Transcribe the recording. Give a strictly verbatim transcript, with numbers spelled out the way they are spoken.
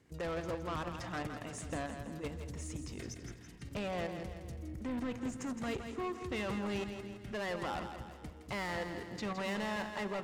there was a lot of time I spent with the C twos. And they're like this delightful family that I love. And Joanna, I love